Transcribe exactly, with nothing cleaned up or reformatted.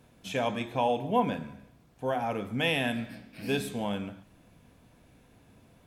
shall be called woman, for out of man this one